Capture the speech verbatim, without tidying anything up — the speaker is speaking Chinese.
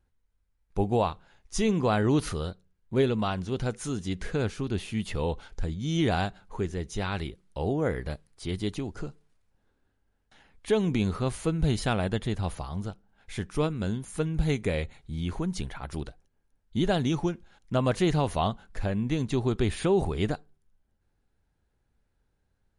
不过啊，尽管如此，为了满足他自己特殊的需求，他依然会在家里偶尔的接接旧客。郑秉和分配下来的这套房子是专门分配给已婚警察住的，一旦离婚，那么这套房肯定就会被收回的。